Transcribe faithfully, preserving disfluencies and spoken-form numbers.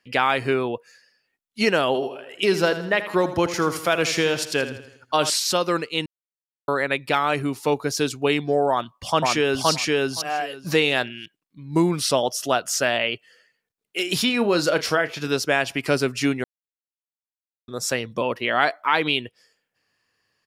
guy who, you know, is a necro butcher fetishist and a Southern Indian and a guy who focuses way more on punches, on punches, punches. Uh, than moonsaults, let's say. He was attracted to this match because of Junior in the same boat here. I, I mean,